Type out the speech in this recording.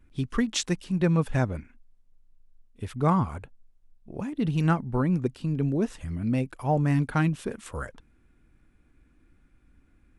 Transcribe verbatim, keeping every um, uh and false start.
He preached the kingdom of heaven. If God, why did he not bring the kingdom with him and make all mankind fit for it?